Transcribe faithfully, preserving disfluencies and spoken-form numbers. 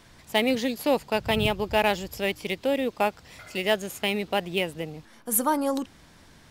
самих жильцов, как они облагораживают свою территорию, как следят за своими подъездами. Звание